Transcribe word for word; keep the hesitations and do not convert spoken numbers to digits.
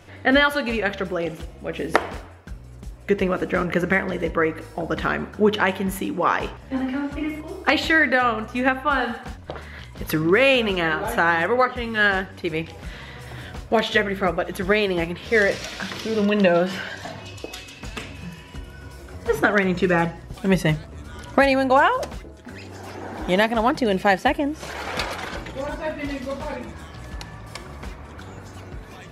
And they also give you extra blades, which is a good thing about the drone because apparently they break all the time, which I can see why. You wanna come with me to school? I sure don't. You have fun. It's raining outside. We're watching uh, T V. Watch Jeopardy for a while, but it's raining. I can hear it through the windows. It's not raining too bad. Let me see. Ready, you wanna go out? You're not gonna want to in five seconds.